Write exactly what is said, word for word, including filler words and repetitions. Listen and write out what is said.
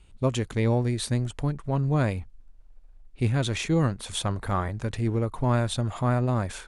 Logically, all these things point one way. He has assurance of some kind that he will acquire some higher life.